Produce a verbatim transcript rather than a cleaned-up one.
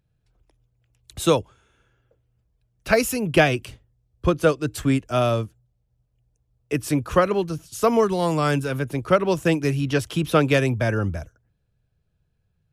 So, Tyson Geik puts out the tweet of, it's incredible, to somewhere along the lines of, it's incredible to think that he just keeps on getting better and better.